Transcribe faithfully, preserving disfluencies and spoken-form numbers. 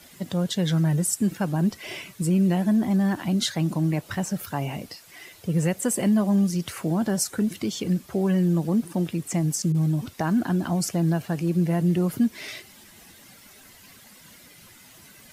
Der Deutsche Journalistenverband sehen darin eine Einschränkung der Pressefreiheit. Die Gesetzesänderung sieht vor, dass künftig in Polen Rundfunklizenzen nur noch dann an Ausländer vergeben werden dürfen,